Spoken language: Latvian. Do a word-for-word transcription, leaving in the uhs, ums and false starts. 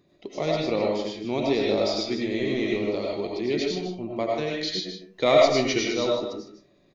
Tu aizbrauksi, nodziedāsi viņa iemīļotāko dziesmu un pateiksi, kāds viņš ir zelta.